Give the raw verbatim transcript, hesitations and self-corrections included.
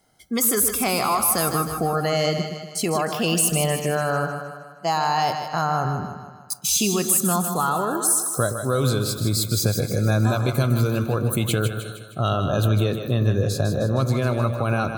Missus K also reported to our case manager that um, she would smell flowers. Correct, roses to be specific, and then that becomes an important feature um, as we get into this. And, and once again, I want to point out